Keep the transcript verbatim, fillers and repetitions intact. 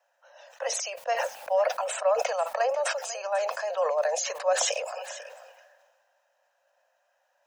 Precipe por alfronti la plej malfacilajn kaj dolorajn situaciojn.